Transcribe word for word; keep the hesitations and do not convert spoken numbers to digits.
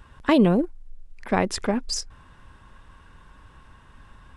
"I know," cried Scraps.